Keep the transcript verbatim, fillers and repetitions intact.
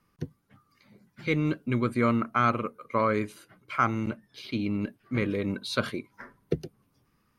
Hyn newyddion ar roedd pan llun melyn sychu.